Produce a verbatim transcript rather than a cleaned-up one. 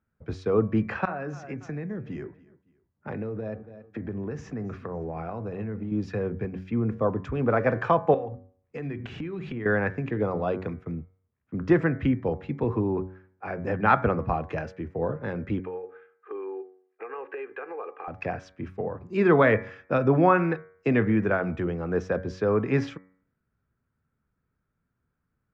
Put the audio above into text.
episode because it's an interview. I know that if you've been listening for a while, that interviews have been few and far between, but I got a couple in the queue here, and I think you're going to like them from, from different people, people who have not been on the podcast before, and people who I don't know if they've done a lot of podcasts before. Either way, uh, the one interview that I'm doing on this episode is from